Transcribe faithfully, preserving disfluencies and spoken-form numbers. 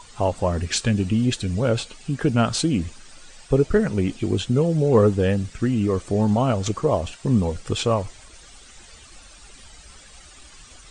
How far it extended east and west he could not see, but apparently it was no more than three or four miles across from north to south.